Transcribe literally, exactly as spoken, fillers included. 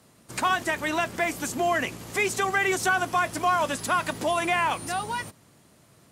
Contact when he left base this morning. If he's still radio silent by tomorrow, there's talk of pulling out. Know what?